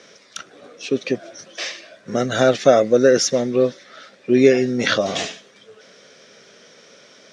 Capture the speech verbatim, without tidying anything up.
شد که من حرف اول اسمم رو روی این می خواهم